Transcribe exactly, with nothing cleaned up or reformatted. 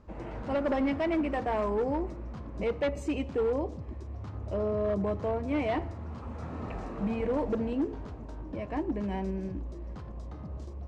Kalau kebanyakan yang kita tahu, eh, Pepsi itu eh, botolnya ya biru bening, ya kan, dengan